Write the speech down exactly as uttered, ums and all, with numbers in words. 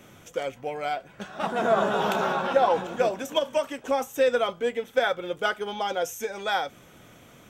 Stash Borat. Yo, yo, this motherfucking car say that I'm big and fat, but in the back of my mind I sit and laugh.